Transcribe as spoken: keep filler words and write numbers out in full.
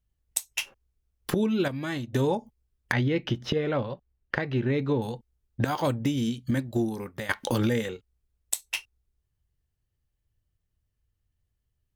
Pul lamaido aye kicelo ka girego doko di me guro dek olel.